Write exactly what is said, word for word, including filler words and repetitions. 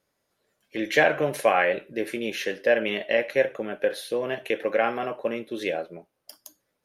Il jargon file definisce il termine hacker come persone che programmano con entusiasmo.